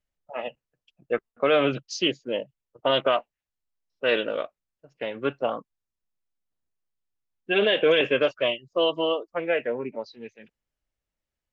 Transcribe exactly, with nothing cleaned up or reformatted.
はい。いや、これは難しいですね。なかなか伝えるのが。確かに、ブタン。知らないと無理ですね。確かに。想像、考えても無理かもしれないですね。